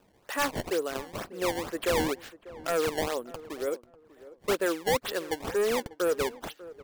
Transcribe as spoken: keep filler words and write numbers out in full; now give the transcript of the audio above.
pasture lands known as the Jayus are renowned, he wrote, for their rich and luxuriant herbage,